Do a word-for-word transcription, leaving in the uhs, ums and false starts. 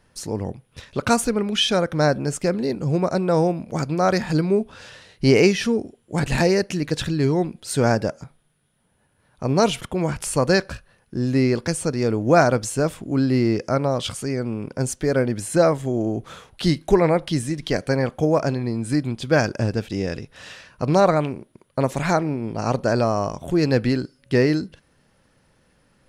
وصلوا لهم. القاسم المشترك مع هاد الناس كاملين هما انهم واحد النهار يحلموا يعيشوا واحد الحياه اللي كتخليهم سعداء. النهار جبت لكم واحد الصديق اللي القصه ديالو واعره بزاف واللي انا شخصيا انسبيراني بزاف وكي كل نهار كيزيد كيعطيني القوه انني نزيد نتبع الاهداف ديالي. النهار انا فرحان نعرض على خويا نبيل قايل